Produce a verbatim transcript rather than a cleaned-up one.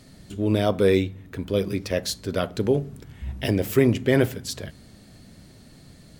will now be completely tax deductible, and the fringe benefits tax